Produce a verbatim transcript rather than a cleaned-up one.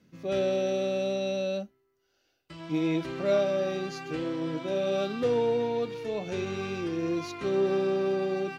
Give praise to the Lord, for he is good.